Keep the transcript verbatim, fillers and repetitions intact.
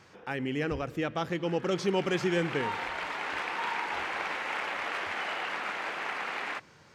a Emiliano García Paje como próximo presidente.